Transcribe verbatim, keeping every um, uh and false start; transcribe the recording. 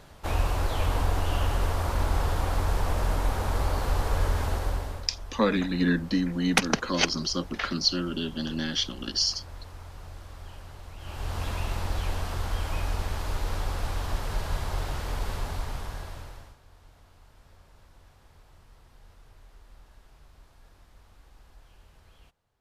Party leader D. Weber calls himself a conservative and a nationalist.